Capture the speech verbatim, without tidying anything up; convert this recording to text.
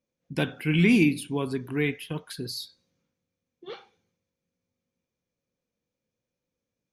That release was a great success.